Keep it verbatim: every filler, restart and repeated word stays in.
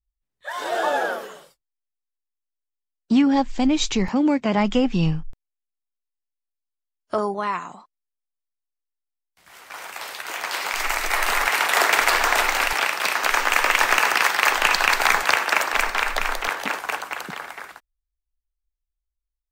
You have finished your homework that I gave you. Oh wow.